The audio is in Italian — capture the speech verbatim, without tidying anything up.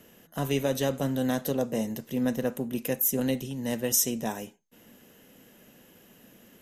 Aveva già abbandonato la band prima della pubblicazione di "Never Say Die".